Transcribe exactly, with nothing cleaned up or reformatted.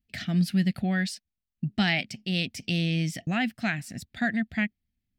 comes with a course, but it is live classes, partner practice,